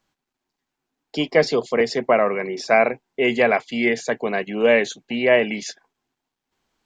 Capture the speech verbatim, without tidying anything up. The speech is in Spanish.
Kika se ofrece para organizar ella la fiesta con ayuda de su tía Elisa.